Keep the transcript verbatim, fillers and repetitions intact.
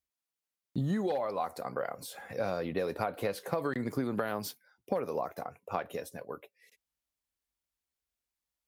You are Locked On Browns, uh, your daily podcast covering the Cleveland Browns, part of the Locked On Podcast Network.